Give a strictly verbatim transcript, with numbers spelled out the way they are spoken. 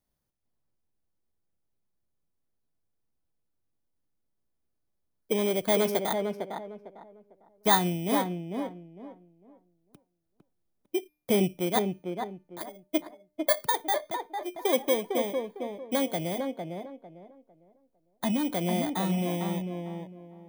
ってもので買いましたか？残念。天ぷら。そうそうそう。なんかね、なんかね、あ、なんかね、あのー、